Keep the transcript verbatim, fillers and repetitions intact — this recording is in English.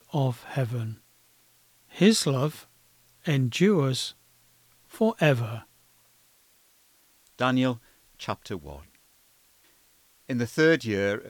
of heaven. His love endures forever. Daniel chapter one. In the third year